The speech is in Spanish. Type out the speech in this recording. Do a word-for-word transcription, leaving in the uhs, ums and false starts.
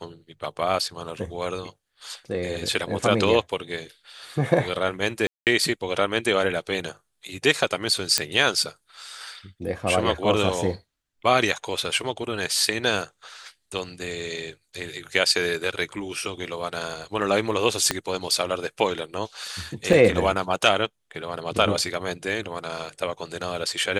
con mi papá, si mal no Sí, recuerdo. sí, Eh, se las en muestra a todos familia. porque, porque realmente, sí, sí, porque realmente vale la pena. Y deja también su enseñanza. Deja Yo me varias cosas, sí. acuerdo varias cosas. Yo me acuerdo una escena donde el, el que hace de, de recluso, que lo van a... Bueno, la vimos los dos, así que podemos hablar de spoiler, ¿no? Eh, Sí, que lo van sí. a matar, que lo van a matar Ujú. básicamente, lo van a, estaba condenado a la silla